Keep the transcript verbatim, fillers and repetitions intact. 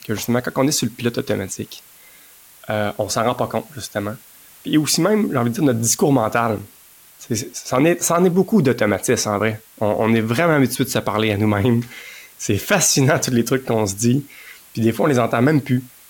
que justement, quand on est sur le pilote automatique, euh, on s'en rend pas compte, justement. Et aussi même, j'ai envie de dire, notre discours mental. C'est, ça, en est, ça en est beaucoup d'automatisme, en vrai. On, on est vraiment habitué de se parler à nous-mêmes. C'est fascinant, tous les trucs qu'on se dit. Puis des fois, on les entend même plus.